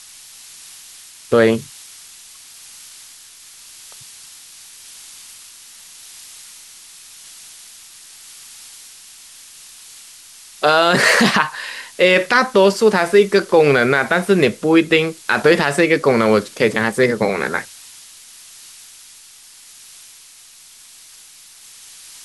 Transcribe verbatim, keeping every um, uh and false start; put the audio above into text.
对，呃，哈哈，诶，大多数它是一个功能呐，但是你不一定啊。对，它是一个功能，我可以讲它是一个功能啦。